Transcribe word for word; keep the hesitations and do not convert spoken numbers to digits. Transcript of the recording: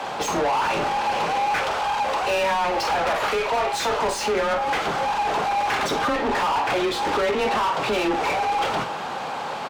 is Y. And I've got big white circles here. It's a print and cut. I used the gradient hot pink